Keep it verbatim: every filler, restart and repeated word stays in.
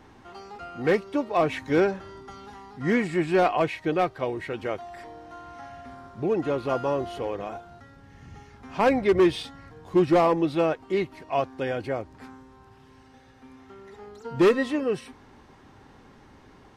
Mektup aşkı yüz yüze aşkına kavuşacak. Bunca zaman sonra hangimiz kucağımıza ilk atlayacak? Denizin